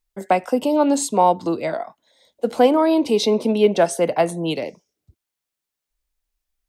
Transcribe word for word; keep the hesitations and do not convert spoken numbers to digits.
by clicking on the small blue arrow. The plane orientation can be adjusted as needed.